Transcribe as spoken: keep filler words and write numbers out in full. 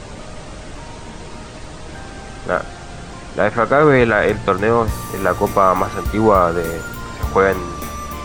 Nada. La F A Cup es la- el torneo, es la copa más antigua de, que se juega en,